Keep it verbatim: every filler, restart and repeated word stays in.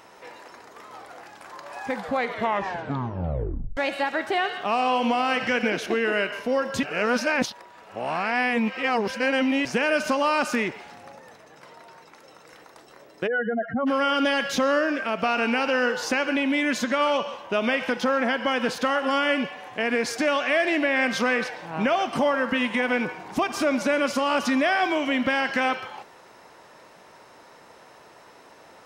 Quite possible. Race number two. Oh my goodness, we are at fourteen. There is that. One, Zeta Selassie. They are going to come around that turn about another seventy meters to go. They'll make the turn, head by the start line. It is still any man's race. No quarter be given. Footsome Zeta Selassie now moving back up.